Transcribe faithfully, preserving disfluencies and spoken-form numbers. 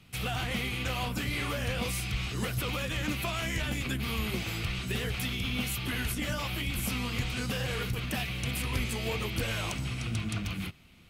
Flying off the rails, rest away and fire in the gloom. Their spears yelping soon into their attack, into into one of them.